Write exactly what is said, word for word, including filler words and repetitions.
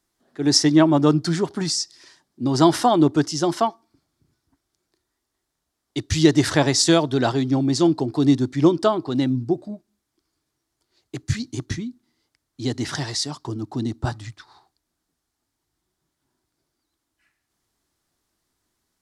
que le Seigneur m'en donne toujours plus. Nos enfants, nos petits-enfants. Et puis, il y a des frères et sœurs de la Réunion Maison qu'on connaît depuis longtemps, qu'on aime beaucoup. Et puis, et puis, il y a des frères et sœurs qu'on ne connaît pas du tout.